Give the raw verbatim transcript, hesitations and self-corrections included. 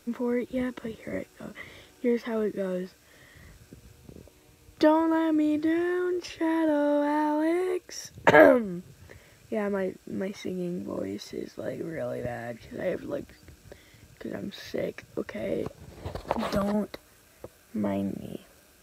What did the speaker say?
for it yet, but here it goes. Here's how it goes. Don't let me down, Shadow Alex. Yeah, my my singing voice is like really bad because I have like because I'm sick. Okay, don't mind me.